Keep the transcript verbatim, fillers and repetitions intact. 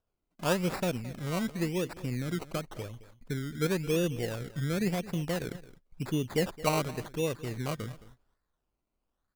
All of a sudden, along through the woods came Muddy Stubtail, the little bear boy, and Muddy had some butter, which he had just bought at the store for his mother.